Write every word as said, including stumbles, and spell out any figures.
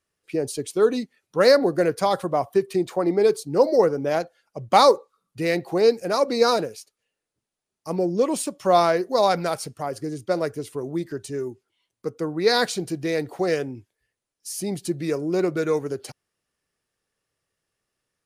P N six thirty. Bram, we're going to talk for about fifteen, twenty minutes, no more than that, about Dan Quinn. And I'll be honest, I'm a little surprised. Well, I'm not surprised because it's been like this for a week or two, but the reaction to Dan Quinn seems to be a little bit over the top.